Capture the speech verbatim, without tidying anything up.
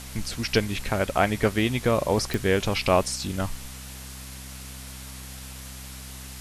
und Zuständigkeit einiger weniger ausgewählter Staatsdiener.